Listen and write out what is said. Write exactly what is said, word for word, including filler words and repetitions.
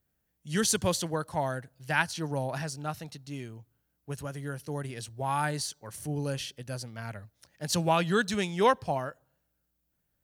You're supposed to work hard. That's your role. It has nothing to do with whether your authority is wise or foolish. It doesn't matter. And so while you're doing your part,